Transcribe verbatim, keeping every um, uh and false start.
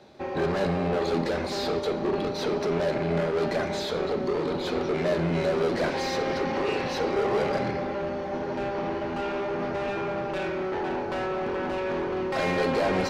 The men of the guns, of the bullets, of the men of the guns, of the bullets, of the men of the guns, of the bullets, of the women. And the guns